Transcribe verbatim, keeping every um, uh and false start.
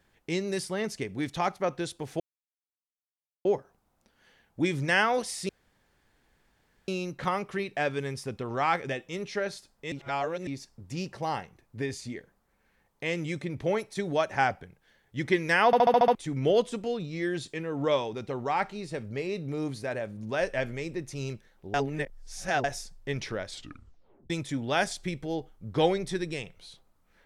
in this landscape. We've talked about this before. We've now seen concrete evidence that the rock that interest in Rockies declined this year. And you can point to what happened. You can now to multiple years in a row that the Rockies have made moves that have let have made the team less interested, leading to less people going to the games.